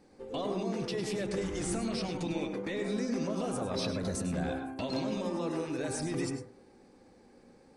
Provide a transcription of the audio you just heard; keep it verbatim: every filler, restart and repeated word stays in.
Alman keyfiyyətli İsana şampunu Berlin mağazalar şəbəkəsində. Alman mallarının rəsmi